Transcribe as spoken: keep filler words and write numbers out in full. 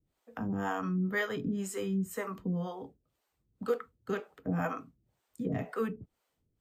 um, really easy, simple, good, good, um, yeah, good